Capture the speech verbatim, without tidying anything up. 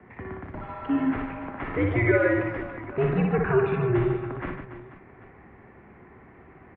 Thank you guys. Thank you for coaching me.